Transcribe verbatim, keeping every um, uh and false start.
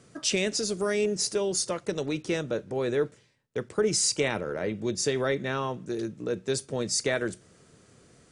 chances of rain still stuck in the weekend, but boy, they're they're pretty scattered. I would say right now, the, at this point, scattered